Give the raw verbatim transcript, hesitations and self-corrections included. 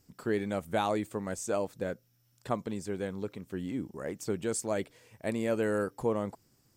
create enough value for myself that companies are then looking for you, right? So just like any other quote unquote